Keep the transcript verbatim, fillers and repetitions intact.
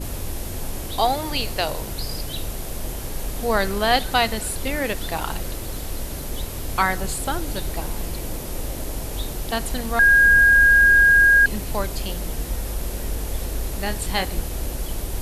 Only those who are led by the Spirit of God are the sons of God. That's in Romans fourteen. That's heavy.